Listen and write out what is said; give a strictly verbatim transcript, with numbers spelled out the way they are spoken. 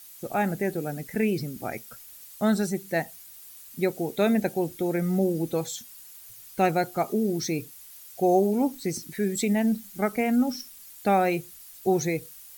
Se on aina tietynlainen kriisin paikka. On se sitten joku toimintakulttuurin muutos tai vaikka uusi koulu, siis fyysinen rakennus tai uusi